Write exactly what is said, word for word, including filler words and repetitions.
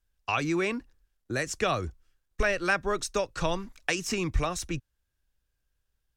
Are you in? Let's go. Play at ladbrokes dot com, eighteen plus. Be